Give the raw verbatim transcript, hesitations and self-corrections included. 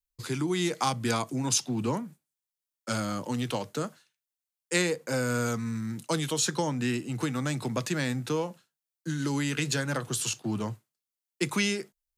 che lui abbia uno scudo eh, ogni tot e ehm, ogni tot secondi in cui non è in combattimento lui rigenera questo scudo. E qui